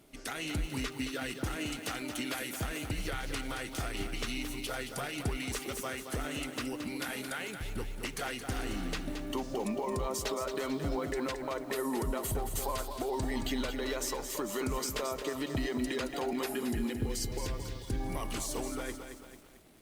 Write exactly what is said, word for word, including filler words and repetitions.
Time we be I time until I find the yard in my time. If try by police to fight crime, open nine nine, look the guy time. To bumble rascal them boy they not bad the road a fuck fat, but real killer they are so frivolous talk every day me they a town with them in the bus park. Map the sound like